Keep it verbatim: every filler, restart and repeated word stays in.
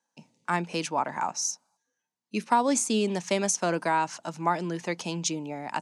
I'm Paige Waterhouse. You've probably seen the famous photograph of Martin Luther King Junior at